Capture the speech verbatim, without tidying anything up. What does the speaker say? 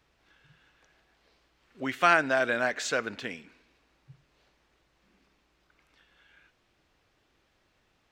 We find that in Acts seventeen.